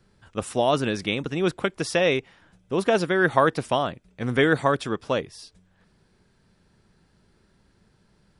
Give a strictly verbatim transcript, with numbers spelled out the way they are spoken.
the flaws in his game, but then he was quick to say, those guys are very hard to find and very hard to replace.